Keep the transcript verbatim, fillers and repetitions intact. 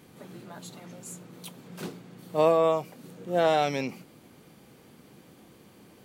think we matched Tampa's? Uh, yeah, I mean...